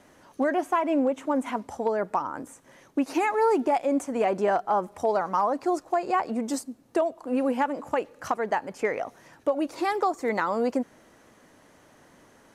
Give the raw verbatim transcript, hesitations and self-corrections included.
We're deciding which ones have polar bonds. We can't really get into the idea of polar molecules quite yet. You just don't, you, we haven't quite covered that material. But we can go through now and we can